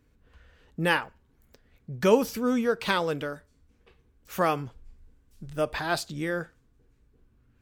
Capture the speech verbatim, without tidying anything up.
Now, go through your calendar from the past year